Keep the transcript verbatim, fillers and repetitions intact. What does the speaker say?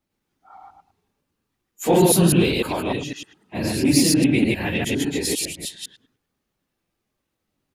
Folsom Lake College has recently been added to the district.